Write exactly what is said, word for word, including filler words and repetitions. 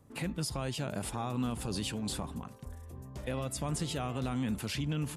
Kenntnisreicher, erfahrener Versicherungsfachmann. Er war zwanzig Jahre lang in verschiedenen